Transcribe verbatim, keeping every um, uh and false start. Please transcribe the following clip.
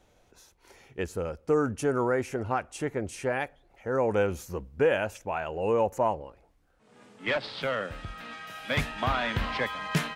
It's a third generation hot chicken shack, heralded as the best by a loyal following. Yes, sir. Make mine chicken.